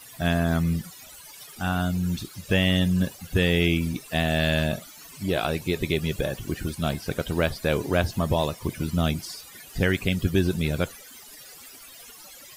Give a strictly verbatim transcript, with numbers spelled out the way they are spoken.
Um, and then they, uh, yeah, they gave, they gave me a bed, which was nice. I got to rest out, rest my bollock, which was nice. Terry came to visit me. I got